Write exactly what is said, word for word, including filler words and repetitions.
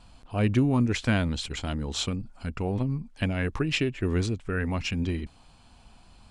"I do understand, Mister Samuelson," I told him, "and I appreciate your visit very much indeed."